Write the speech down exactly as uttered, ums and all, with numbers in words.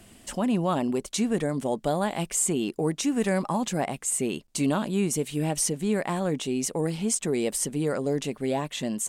twenty-one with Juvederm Volbella X C or Juvederm Ultra X C. Do not use if you have severe allergies or a history of severe allergic reactions.